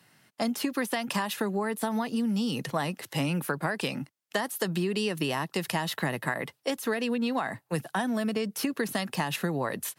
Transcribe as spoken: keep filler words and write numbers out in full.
And two percent cash rewards on what you need, like paying for parking. That's the beauty of the Active Cash credit card. It's ready when you are, with unlimited two percent cash rewards.